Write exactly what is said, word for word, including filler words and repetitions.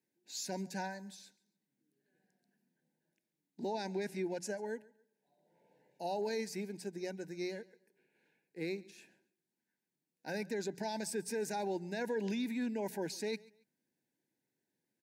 Sometimes. Lo, I'm with you. What's that word? Always, even to the end of the age. I think there's a promise that says, I will never leave you nor forsake